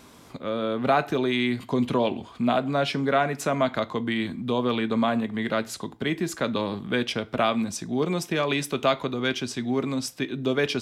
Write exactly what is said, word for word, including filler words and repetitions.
vratili kontrolu nad našim granicama kako bi doveli do manjeg migracijskog pritiska, do veće pravne sigurnosti, ali isto tako do veće sigurnosti, do veće